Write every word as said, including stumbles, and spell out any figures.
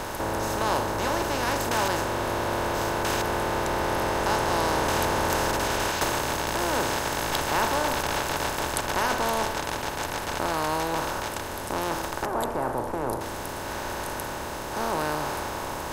Smoke. The only thing I smell is... Uh-oh. Hmm. Apple? Apple. Oh. Uh, I like apple, too. Oh, well.